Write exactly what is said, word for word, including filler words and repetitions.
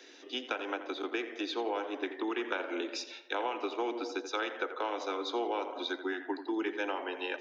Gita nimetas objekti sooarhitektuuri pärliks ja avaldas lootust, et see aitab kaasa soovaatluse kui kultuurifenomeni